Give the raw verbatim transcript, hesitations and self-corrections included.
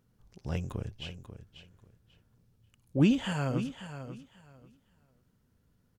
language. language. We have, we have